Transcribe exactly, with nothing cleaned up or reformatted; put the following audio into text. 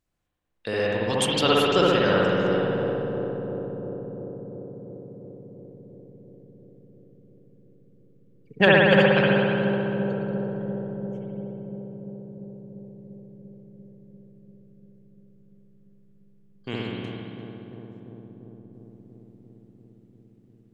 Ee, bu Batum tarafı da fena değildi. Hmm.